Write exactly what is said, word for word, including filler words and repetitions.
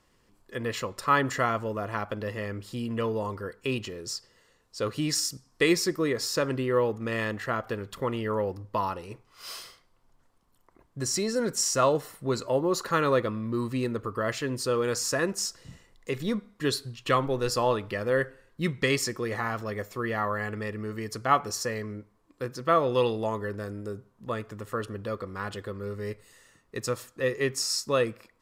initial time travel that happened to him, he no longer ages. So he's basically a seventy-year-old man trapped in a twenty-year-old body. The season itself was almost kind of like a movie in the progression. So in a sense, if you just jumble this all together, you basically have like a three-hour animated movie. It's about the same. It's about a little longer than the length of the first Madoka Magica movie. It's a. It's like